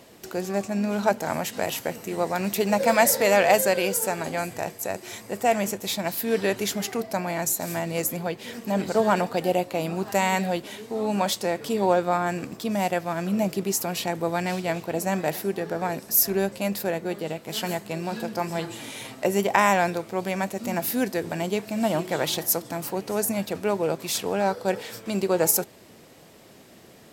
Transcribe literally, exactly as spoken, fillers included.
Közvetlenül hatalmas perspektíva van, úgyhogy nekem ez például ez a része nagyon tetszett. De természetesen a fürdőt is most tudtam olyan szemmel nézni, hogy nem rohanok a gyerekeim után, hogy hú, most ki hol van, ki merre van, mindenki biztonságban van-e, ugye amikor az ember fürdőben van szülőként, főleg ötgyerekes anyaként mondhatom, hogy ez egy állandó probléma, tehát én a fürdőkben egyébként nagyon keveset szoktam fotózni, hogyha blogolok is róla, akkor mindig oda szoktam